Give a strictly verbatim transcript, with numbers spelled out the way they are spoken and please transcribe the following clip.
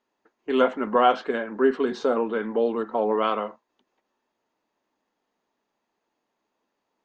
He left Nebraska and briefly settled in Boulder, Colorado.